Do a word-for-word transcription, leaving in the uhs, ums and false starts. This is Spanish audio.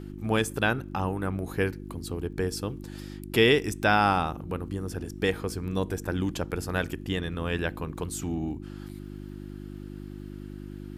muestran a una mujer con sobrepeso que está, bueno, viéndose al espejo, se nota esta lucha personal que tiene, ¿no? Ella con, con su...